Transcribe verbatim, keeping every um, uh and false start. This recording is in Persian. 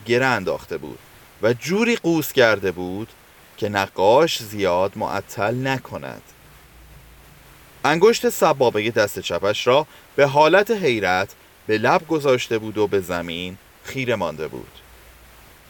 گره انداخته بود و جوری قوس کرده بود که نقاش زیاد معطل نکند. انگشت سبابه دست چپش را به حالت حیرت به لب گذاشته بود و به زمین خیره مانده بود.